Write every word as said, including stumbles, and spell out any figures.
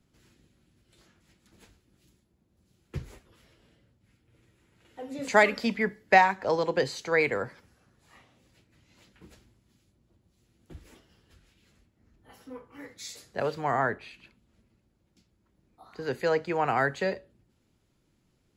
I'm just Try to keep your back a little bit straighter. That's more arched. That was more arched. Does it feel like you want to arch it?